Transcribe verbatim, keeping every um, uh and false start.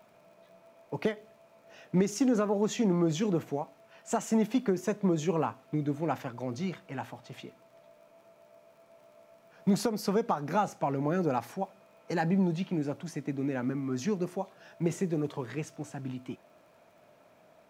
Ok? Mais si nous avons reçu une mesure de foi, ça signifie que cette mesure-là, nous devons la faire grandir et la fortifier. Nous sommes sauvés par grâce, par le moyen de la foi. Et la Bible nous dit qu'il nous a tous été donné la même mesure de foi, mais c'est de notre responsabilité.